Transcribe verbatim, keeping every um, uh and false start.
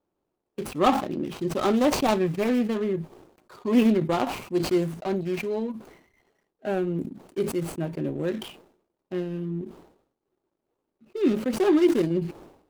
it's rough animation. So unless you have a very, very clean rough, which is unusual, um, it, it's not going to work. Um, hmm, for some reason,